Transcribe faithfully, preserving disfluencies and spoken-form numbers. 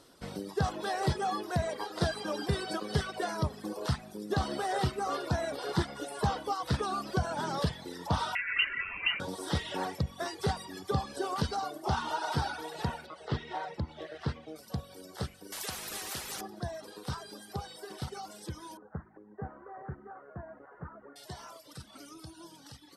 Young man, young man, there's no need to feel down. Young man, young man, pick yourself off the ground. And just go to the wild. Young man, I was once in your shoes. Young man, young man, I was down with the blues.